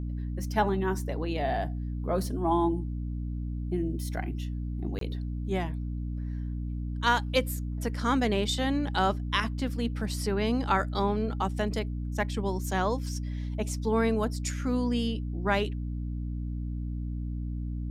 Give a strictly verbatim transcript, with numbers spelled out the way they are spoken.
is telling us that we are gross and wrong and strange and weird. Yeah. Uh, it's it's a combination of actively pursuing our own authentic sexual selves, exploring what's truly right